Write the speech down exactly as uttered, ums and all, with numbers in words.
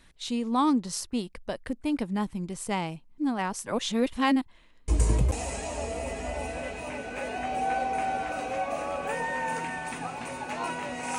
She longed to speak, but could think of nothing to say. The last Oshirtana.